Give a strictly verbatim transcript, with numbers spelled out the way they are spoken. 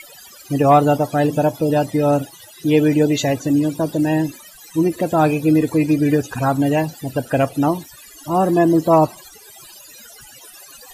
मेरी और ज़्यादा फाइल करप्ट हो जाती और ये वीडियो भी शायद से नहीं होता। तो मैं उम्मीद करता हूँ आगे की मेरी कोई भी वीडियोस ख़राब ना जाए, मतलब करप्ट ना हो। और मैं मिलता हूँ